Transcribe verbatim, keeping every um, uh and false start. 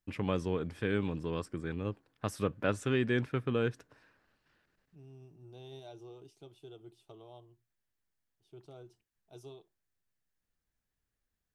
schon mal so in Filmen und sowas gesehen habt. Hast du da bessere Ideen für vielleicht? Mm, Nee, also ich glaube, ich wäre da wirklich verloren. Ich würde halt, also